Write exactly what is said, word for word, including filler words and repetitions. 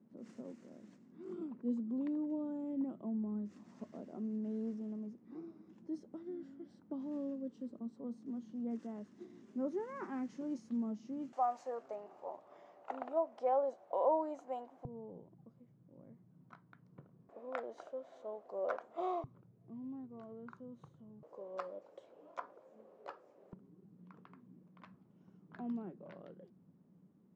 Feels so good. This blue one, oh my god, amazing, amazing. This other ball, which is also a smushy, I guess. Those are not actually smushy. I'm so thankful. And your girl is always thankful. Okay, four. Oh, this feels so good. Oh my god, this feels so good. Oh my god.